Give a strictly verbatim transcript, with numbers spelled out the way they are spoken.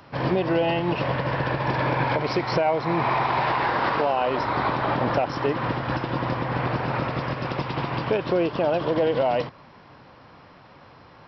Mid-range, probably six thousand, flies, fantastic. Bit of tweaking, I think we'll get it right.